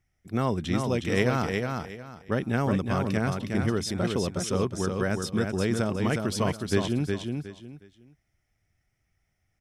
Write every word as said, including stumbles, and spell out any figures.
Technologies like A I. Like A I. Right now right on the now podcast, on the podcast, you can hear a special episode where Brad Smith lays out Microsoft's vision. vision.